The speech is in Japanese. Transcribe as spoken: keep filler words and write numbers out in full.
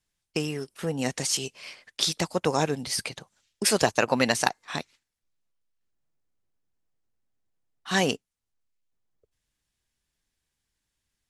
っていうふうに私聞いたことがあるんですけど、嘘だったらごめんなさい。はい。はい。